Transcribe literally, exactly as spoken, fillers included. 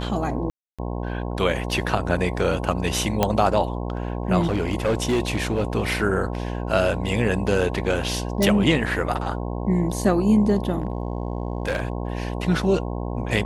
好莱坞。对，去看看那个他们的星光大道，然后有一条街据说都是呃名人的这个脚印是吧？嗯，手印这种。对，听说美